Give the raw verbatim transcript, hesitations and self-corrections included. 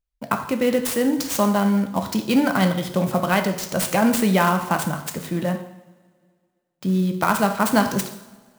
abgebildet sind, sondern auch die Inneneinrichtung verbreitet das ganze Jahr Fastnachtsgefühle. Die Basler Fastnacht ist